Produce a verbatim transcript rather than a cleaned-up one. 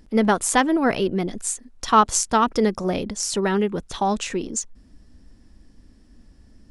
In about seven or eight minutes, Top stopped in a glade surrounded with tall trees.